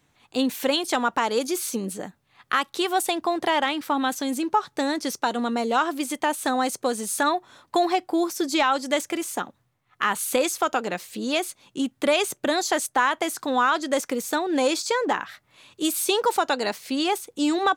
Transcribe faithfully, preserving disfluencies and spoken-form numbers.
em frente a uma parede cinza. Aqui você encontrará informações importantes para uma melhor visitação à exposição com recurso de audiodescrição. Há seis fotografias e três pranchas táteis com audiodescrição neste andar, e cinco fotografias e uma